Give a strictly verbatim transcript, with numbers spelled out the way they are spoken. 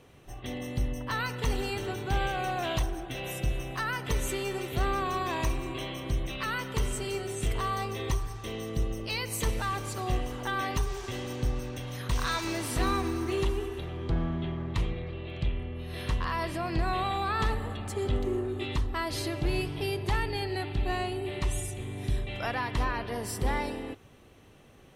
But I gotta stay.